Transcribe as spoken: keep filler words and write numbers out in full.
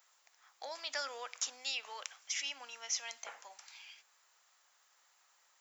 Old Middle Road, Killiney Road, Sri Muneeswaran Temple.